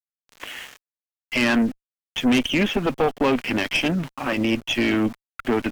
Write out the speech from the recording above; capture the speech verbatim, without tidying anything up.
And to make use of the bulk load connection, I need to go to